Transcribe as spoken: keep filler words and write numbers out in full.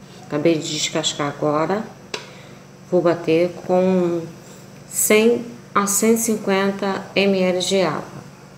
Acabei de descascar agora. Vou bater com cem a cento e cinquenta mililitros de água.